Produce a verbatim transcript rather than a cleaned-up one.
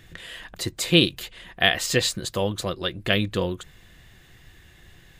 to take uh, assistance dogs like, like guide dogs